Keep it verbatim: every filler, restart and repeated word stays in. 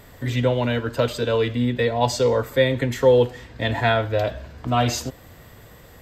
because you don't want to ever touch that L E D. They also are fan controlled and have that nice